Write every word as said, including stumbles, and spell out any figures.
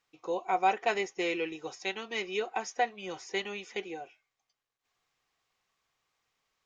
Abarca desde el Oligoceno medio hasta el Mioceno inferior.